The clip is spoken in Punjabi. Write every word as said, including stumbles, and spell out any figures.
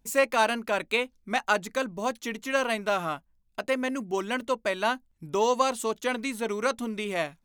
ਇਸੇ ਕਾਰਨ ਕਰਕੇ ਮੈਂ ਅੱਜਕੱਲ੍ਹ ਬਹੁਤ ਚਿੜਚਿੜਾ ਰਹਿੰਦਾ ਹਾਂ ਅਤੇ ਮੈਨੂੰ ਬੋਲਣ ਤੋਂ ਪਹਿਲਾਂ ਦੋ ਵਾਰ ਸੋਚਣ ਦੀ ਜ਼ਰੂਰਤ ਹੁੰਦੀ ਹੈ।